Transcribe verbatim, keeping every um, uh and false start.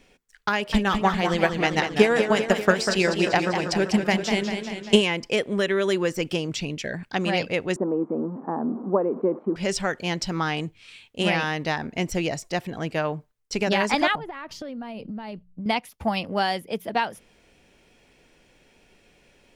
I cannot I more highly recommend that. Garrett went the first year we ever went to a convention, and it literally was a game changer. I mean, right. it, it was amazing um, what it did to his heart and to mine. And right. um, and so, yes, definitely go together yeah, as a and couple. That was actually my my next point was it's about